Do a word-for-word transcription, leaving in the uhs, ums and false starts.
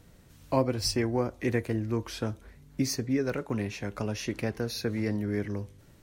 Obra seua era aquell luxe, i s'havia de reconèixer que les xiquetes sabien lluir-lo.